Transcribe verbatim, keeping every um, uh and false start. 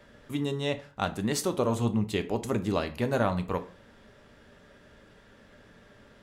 obvinenie a dnes toto rozhodnutie potvrdil aj generálny prokurátor.